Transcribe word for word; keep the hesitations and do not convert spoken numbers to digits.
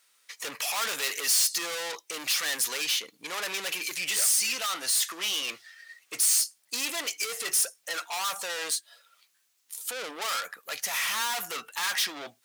then part of it is still in translation. You know what I mean? Like if you just yeah. see it on the screen, it's even if it's an author's full work, like to have the actual